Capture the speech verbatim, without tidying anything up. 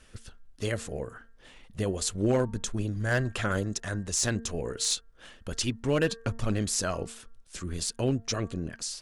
Therefore, there was war between mankind and the centaurs, but he brought it upon himself through his own drunkenness.